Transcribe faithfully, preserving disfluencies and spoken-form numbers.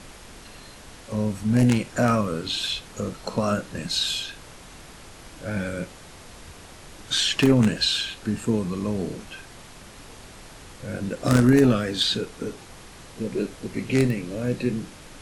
of many hours of quietness, uh, stillness before the Lord. And I realize that, that, that at the beginning I didn't